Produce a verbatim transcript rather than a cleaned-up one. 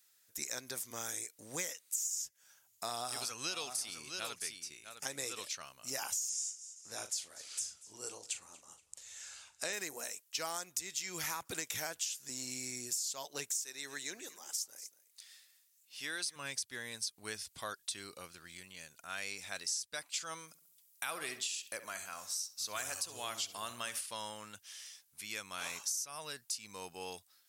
at the end of my wits. Uh, it was a little uh, T, a little not a big T. Not a big, I made little it. trauma. Yes, that's right. Little trauma. Anyway, John, did you happen to catch the Salt Lake City reunion last night? Here's my experience with part two of the reunion. I had a Spectrum outage at my house, so I had to watch on my phone via my solid T-Mobile